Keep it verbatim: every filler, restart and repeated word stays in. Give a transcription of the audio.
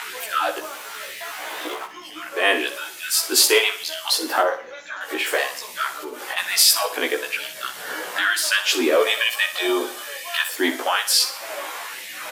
God, abandoned this. The stadium is almost entirely Turkish fans in Baku, and they still couldn't get the job done. They're essentially out, even if they do get three points.